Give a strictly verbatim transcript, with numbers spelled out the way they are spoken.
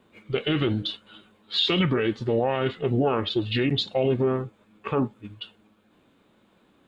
The event celebrates the life and works of James Oliver Kirkbride.